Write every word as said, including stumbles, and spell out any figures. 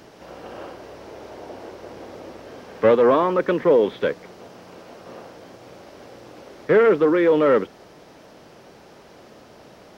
Further on, the control stick. Here's the real nerve.